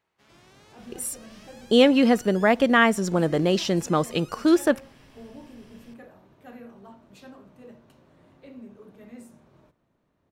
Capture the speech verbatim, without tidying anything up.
E M U has been recognized as one of the nation's most inclusive.